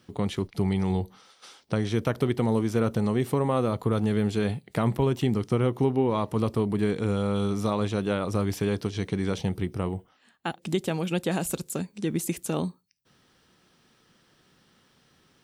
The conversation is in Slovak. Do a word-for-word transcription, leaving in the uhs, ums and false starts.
ukončil tú minulú. Takže takto by to malo vyzerať ten nový formát a akurát neviem, že kam poletím, do ktorého klubu a podľa toho bude e, záležať a závisieť aj to, že kedy začnem prípravu. A kde ťa možno ťahá srdce? Kde by si chcel?